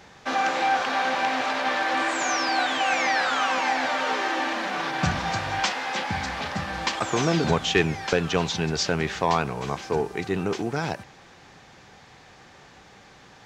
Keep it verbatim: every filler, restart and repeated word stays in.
I can remember watching Ben Johnson in the semi-final and I thought he didn't look all that.